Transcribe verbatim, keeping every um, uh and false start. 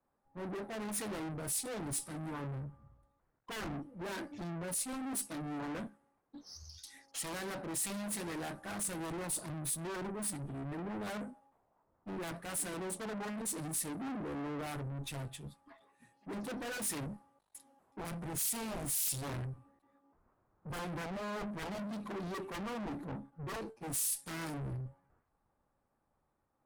aparece la invasión española. Con la invasión española se da la presencia de la Casa de los Habsburgos en primer lugar y la Casa de los Borbones en segundo lugar, muchachos. Lo que parece la presencia del dominio político y económico de España.